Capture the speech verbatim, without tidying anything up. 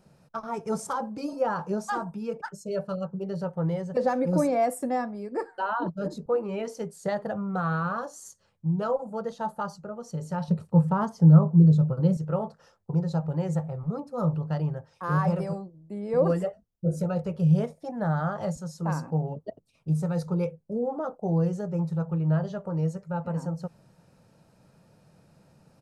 Ai, eu sabia, eu sabia que você ia falar comida japonesa. Você já me Eu conhece, né, amiga? tá, já te conheço, etcétera. Mas não vou deixar fácil para você. Você acha que ficou fácil? Não, comida japonesa e pronto. Comida japonesa é muito amplo, Karina. Eu Ai, quero que meu Deus. escolha, você vai ter que refinar essa sua Tá, escolha e você vai escolher uma coisa dentro da culinária japonesa que vai aparecer tá. no seu.